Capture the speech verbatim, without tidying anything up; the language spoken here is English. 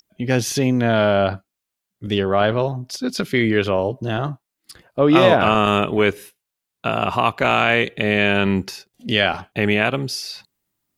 You guys seen uh, The Arrival? It's, it's a few years old now. Oh yeah, oh, uh, with uh, Hawkeye and yeah, Amy Adams.